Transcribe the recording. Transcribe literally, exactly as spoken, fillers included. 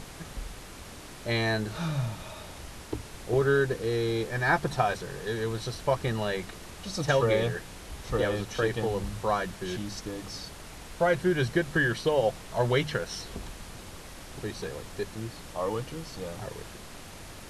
and ordered a an appetizer. It, it was just fucking like just a tailgater. Tray. Yeah, it was a tray full of fried food. Cheese sticks. Fried food is good for your soul. Our waitress. What do you say, like fifties? Our waitress? Yeah. Our waitress.